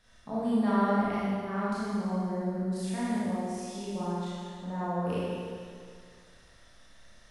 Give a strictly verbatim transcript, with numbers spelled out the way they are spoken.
Only Nod and the mountain walker, whose turn it was, he watched from now away.